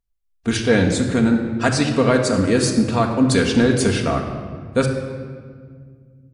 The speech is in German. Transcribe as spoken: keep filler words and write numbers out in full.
bestellen zu können, hat sich bereits am ersten Tag und sehr schnell zerschlagen. Das